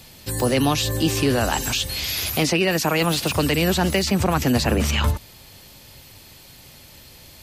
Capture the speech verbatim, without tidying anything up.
Podemos y Ciudadanos. Enseguida desarrollamos estos contenidos. Antes, información de servicio.